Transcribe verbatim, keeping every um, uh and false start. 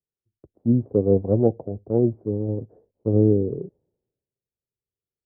Ils seraient vraiment contents, ils seront seraient, heu